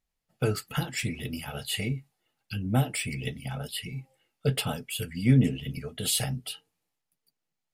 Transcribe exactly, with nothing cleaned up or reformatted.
Both patrilineality and matrilineality are types of unilineal descent.